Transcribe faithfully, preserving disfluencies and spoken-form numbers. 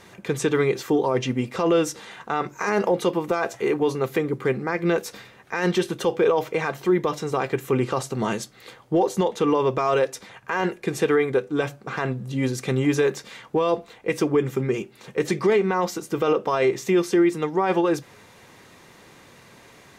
considering its full R G B colors, um, and on top of that it wasn't a fingerprint magnet. And just to top it off, it had three buttons that I could fully customize. What's not to love about it? And considering that left-hand users can use it, well, it's a win for me. It's a great mouse that's developed by SteelSeries, and the rival is